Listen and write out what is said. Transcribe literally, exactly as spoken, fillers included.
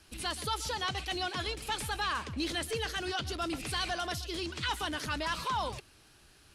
מבצע סוף שנה בקניון ערים כפר סבא. נכנסים לחנויות שבמבצע ולא משאירים אף הנחה מאחור.